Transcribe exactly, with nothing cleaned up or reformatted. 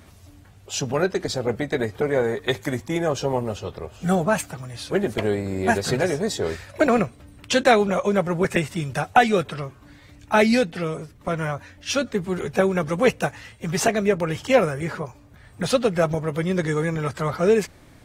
Suponete que se repite la historia de ¿es Cristina o somos nosotros? No, basta con eso. Bueno, pero ¿y basta el escenario es ese hoy? Bueno, bueno, yo te hago una, una propuesta distinta. Hay otro, hay otro panorama. Yo te, te hago una propuesta. Empezá a cambiar por la izquierda, viejo. Nosotros te estamos proponiendo que gobiernen los trabajadores.